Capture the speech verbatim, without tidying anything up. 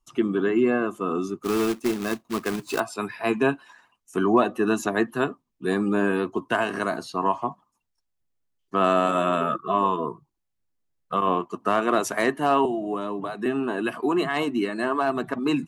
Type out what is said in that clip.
إسكندرية، فذكرياتي هناك ما كانتش أحسن حاجة في الوقت ده ساعتها، لأن كنت هغرق الصراحة. ف اه اه كنت هغرق ساعتها و- وبعدين لحقوني عادي، يعني انا ما ما كملتش.